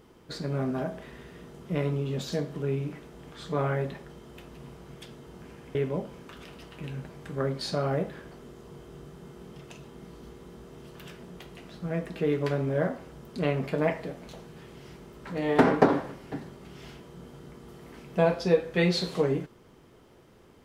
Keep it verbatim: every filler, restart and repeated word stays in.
In on that, and you just simply slide the cable, get it the right side, slide the cable in there and connect it, and that's it basically.